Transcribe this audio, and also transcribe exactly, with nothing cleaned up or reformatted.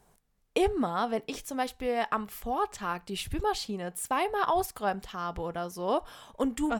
immer, wenn ich zum Beispiel am Vortag die Spülmaschine zweimal ausgeräumt habe oder so und du Was